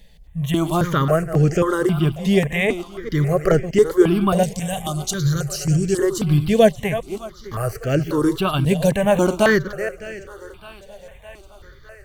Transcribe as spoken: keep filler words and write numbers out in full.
जेव्हा सामान पोहोचवणारी व्यक्ती येते तेव्हा प्रत्येक वेळी मला तिला आमच्या घरात शिरू देण्याची भीती वाटते. आजकाल चोरीच्या अनेक घटना घडतायत.